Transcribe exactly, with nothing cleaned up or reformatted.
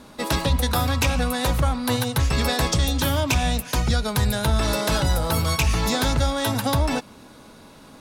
If you think you're gonna get away from me, you better change your mind. You're going home. You're going home.